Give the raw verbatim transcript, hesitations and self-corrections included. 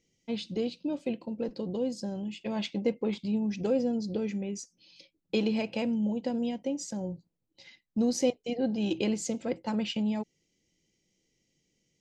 Mas desde que meu filho completou dois anos, eu acho que depois de uns dois anos e dois meses, ele requer muito a minha atenção. No sentido de ele sempre vai estar mexendo em algo.